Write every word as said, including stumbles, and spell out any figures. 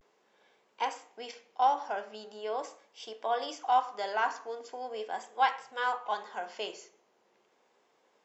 As with all her videos, she polished off the last spoonful with a wide smile on her face.